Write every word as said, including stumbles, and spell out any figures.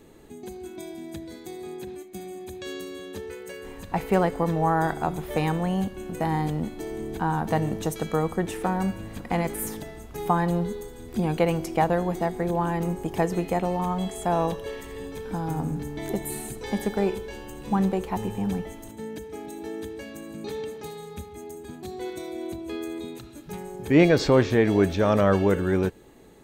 I feel like we're more of a family than, uh, than just a brokerage firm, and it's fun, you know, getting together with everyone because we get along. So um, it's, it's a great, one big happy family. Being associated with John R. Wood Real Estate